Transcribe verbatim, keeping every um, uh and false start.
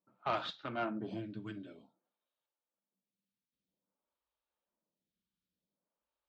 asked the man behind the window.